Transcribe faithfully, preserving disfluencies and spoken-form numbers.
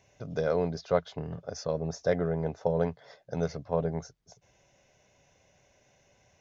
their own destruction. I saw them staggering and falling, and the supporting